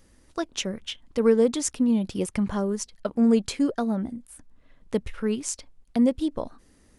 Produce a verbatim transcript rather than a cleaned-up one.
Catholic Church, the religious community is composed of only two elements, the priest and the people.